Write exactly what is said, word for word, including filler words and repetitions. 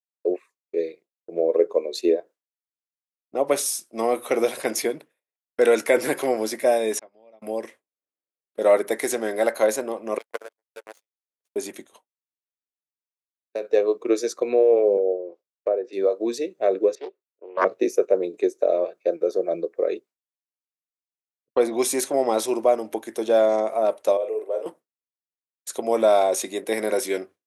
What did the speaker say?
uf, eh, como reconocida. No, pues no me acuerdo la canción, pero él canta como música de desamor, amor, pero ahorita que se me venga a la cabeza no, no recuerdo el tema específico. Santiago Cruz es como parecido a Guzzi, algo así. Un artista también que está, que anda sonando por ahí. Pues Guzzi es como más urbano, un poquito ya adaptado a lo urbano. Es como la siguiente generación.